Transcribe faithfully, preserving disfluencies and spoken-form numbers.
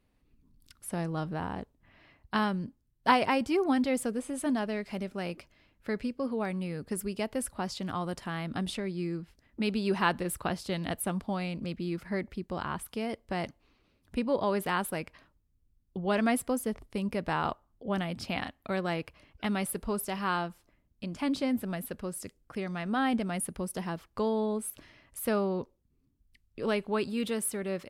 So I love that. Um, I, I do wonder, so this is another kind of like for people who are new, because we get this question all the time. I'm sure you've, maybe you had this question at some point, maybe you've heard people ask it, but people always ask like, what am I supposed to think about when I chant? Or like, am I supposed to have intentions? Am I supposed to clear my mind? Am I supposed to have goals? So like what you just sort of